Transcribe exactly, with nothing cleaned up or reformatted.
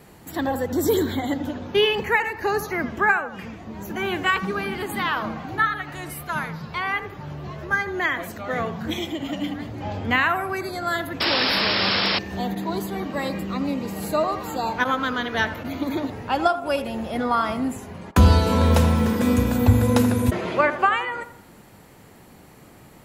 ten dollars at Disneyland. The Incredicoaster broke, so they evacuated us out. Not a good start. And my mask broke. Now we're waiting in line for Toy Story. And if Toy Story breaks, I'm gonna be so upset. I want my money back. I love waiting in lines. We're finally